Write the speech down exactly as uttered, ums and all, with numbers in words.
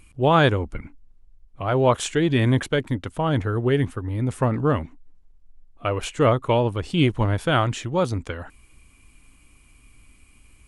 wide open. I walked straight in, expecting to find her waiting for me in the front room. I was struck all of a heap when I found she wasn't there.